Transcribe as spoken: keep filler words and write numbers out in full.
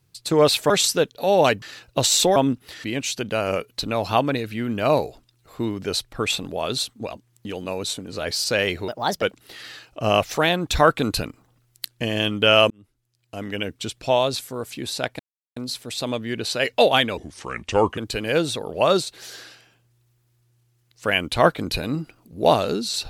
to us first that, oh, I'd a sort of be interested uh, to know how many of you know who this person was. Well, you'll know as soon as I say who it was, but uh, Fran Tarkenton. And um, I'm going to just pause for a few seconds for some of you to say, oh, I know who Fran Tarkenton is or was. Fran Tarkenton was